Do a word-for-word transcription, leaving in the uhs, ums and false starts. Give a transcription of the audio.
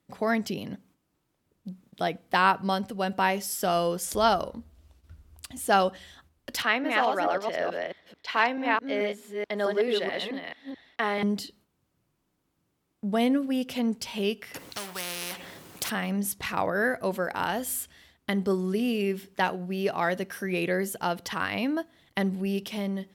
quarantine. Like that month went by so slow. So time is all relative. Time is an illusion. And when we can take away time's power over us and believe that we are the creators of time and we can